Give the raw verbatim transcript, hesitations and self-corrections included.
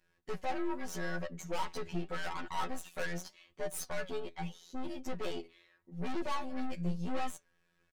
The Federal Reserve dropped a paper on August first that's sparking a heated debate revaluing the U S